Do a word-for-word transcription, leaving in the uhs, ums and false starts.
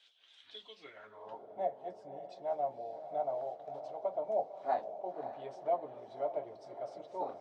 ということで、あのね、エスにひゃくじゅうなな もななをお持ちの方も、はい、奥の ピーエスダブリュー の字あたりを追加すると、